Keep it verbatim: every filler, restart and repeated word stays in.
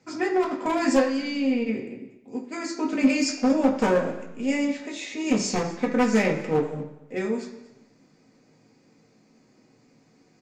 Mas mesma coisa, e o que eu escuto ninguém escuta, e aí fica difícil, porque, por exemplo, eu